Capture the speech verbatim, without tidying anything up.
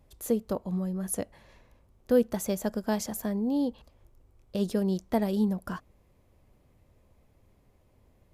きついと思います。どういった制作会社さんに営業に行ったらいいのか、